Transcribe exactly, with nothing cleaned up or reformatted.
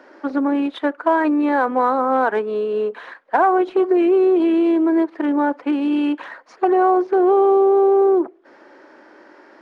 Мої чекання марні, та очі дим не втримати сльозу.